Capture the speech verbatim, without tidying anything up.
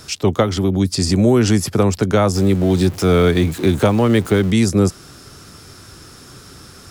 что как же вы будете зимой жить, потому что газа не будет, экономика, бизнес.